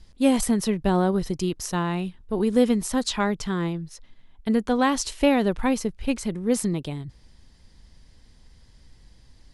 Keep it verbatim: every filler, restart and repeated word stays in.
"Yes," answered Bella with a deep sigh, "but we live in such hard times, and at the last fair the price of pigs had risen again."